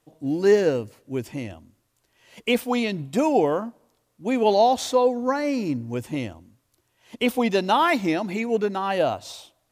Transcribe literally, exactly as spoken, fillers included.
live with Him. If we endure, we will also reign with Him. If we deny Him, He will deny us.